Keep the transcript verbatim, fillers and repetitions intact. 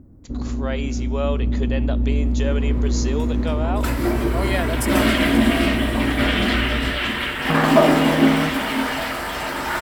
crazy world, it could end up being Germany and Brazil that go out. Oh yeah, that's not